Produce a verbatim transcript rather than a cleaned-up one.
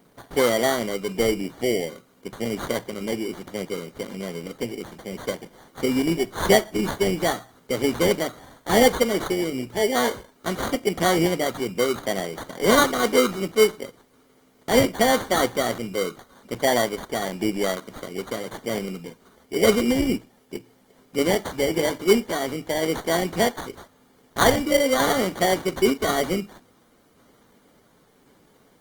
Carolina the day before, the twenty-second, or maybe it was the twenty-third, I can't remember, I think it was the twenty-second. So you need to check these things out. The Jose, I had somebody say to me, hey, I, I'm sick and tired of hearing about your birds flying out of the sky. You're not my birds in the first place. I didn't catch five thousand birds to fall out of the sky in D V R, which I'll explain in a bit. It wasn't me. It, the next day, they had three thousand fall out of the sky in Texas. I didn't get around and catch the three thousand